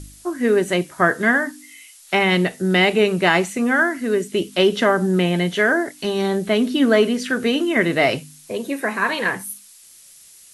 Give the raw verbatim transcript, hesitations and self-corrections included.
who is a partner, and Megan Geisinger, who is the H R manager. And thank you, ladies, for being here today. Thank you for having us.